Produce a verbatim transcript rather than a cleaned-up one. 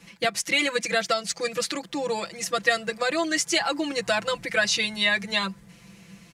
и обстреливать гражданскую инфраструктуру, несмотря на договоренности о гуманитарном прекращении огня.